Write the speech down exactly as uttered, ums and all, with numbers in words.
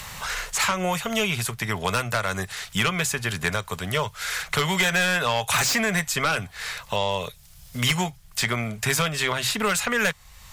상호 협력이 계속되길 원한다라는 이런 메시지를 내놨거든요. 결국에는 어, 과신은 했지만 어, 미국 지금 대선이 지금 한 십일월 삼일날